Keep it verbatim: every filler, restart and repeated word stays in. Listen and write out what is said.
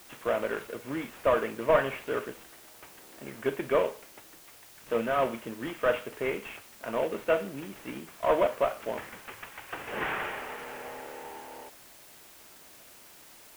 parameters of restarting the varnish surface, and you're good to go. So now we can refresh the page, and all of a sudden we see our web platform.